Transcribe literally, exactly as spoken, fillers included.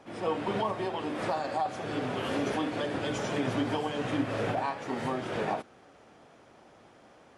So we want to be able to kind of have something interesting as we go into the actual version.